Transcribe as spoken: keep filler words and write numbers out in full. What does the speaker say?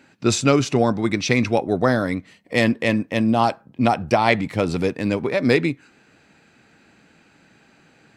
the snowstorm, but we can change what we're wearing and and and not not die because of it. And that maybe